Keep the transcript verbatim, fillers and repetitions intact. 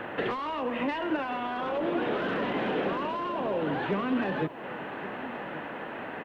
Oh, hello. Oh, John has a...